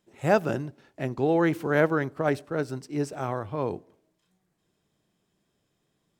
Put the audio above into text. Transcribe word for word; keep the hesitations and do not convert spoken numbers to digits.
Heaven and glory forever in Christ's presence is our hope.